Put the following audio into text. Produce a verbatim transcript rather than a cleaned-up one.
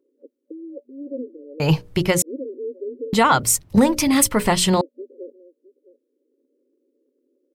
Because jobs. LinkedIn has professionals